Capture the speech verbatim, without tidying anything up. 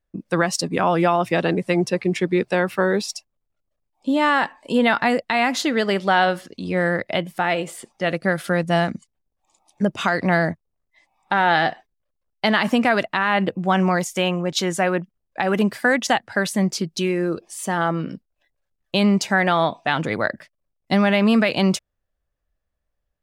the rest of y'all. Y'all, if you had anything to contribute there first. Yeah, you know, I, I actually really love your advice, Dedeker, for the the partner. Uh, and I think I would add one more thing, which is I would I would encourage that person to do some internal boundary work. And what I mean by internal